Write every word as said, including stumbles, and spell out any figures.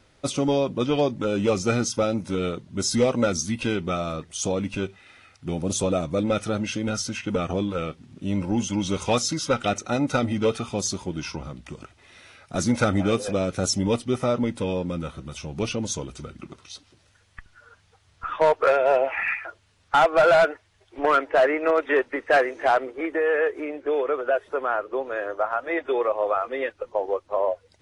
از شما حاج آقا یازده اسفند بسیار نزدیکه و سوالی که به عنوان سوال اول مطرح میشه این هستش که به هر حال این روز روز خاصی است و قطعاً تمهیدات خاص خودش رو هم داره. از این تمهیدات و تصمیمات بفرمایید تا من در خدمت شما باشم و سوالات بعدی رو بپرسم. خب اولا مهمترین و جدیترین تمهید این دوره به دست مردمه و همه دوره ها و همه انتخابات ها